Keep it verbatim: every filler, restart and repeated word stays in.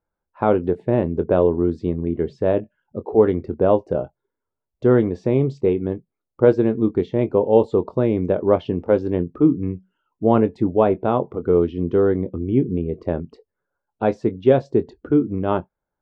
How to defend, the Belarusian leader said, according to Belta. During the same statement, President Lukashenko also claimed that Russian President Putin wanted to wipe out Prigozhin during a mutiny attempt. I suggested to Putin not